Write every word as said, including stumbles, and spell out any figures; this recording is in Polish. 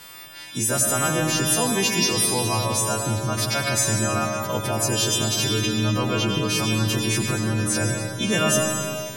I zastanawiam się, co myślisz o słowach ostatnich Marszczaka seniora o pracy szesnaście godzin na dobę, żeby osiągnąć jakiś upragniony cel. Ile razy